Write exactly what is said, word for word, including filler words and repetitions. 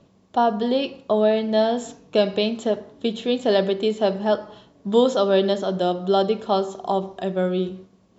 public awareness campaigns featuring celebrities have helped boost awareness of the bloody cost of ivory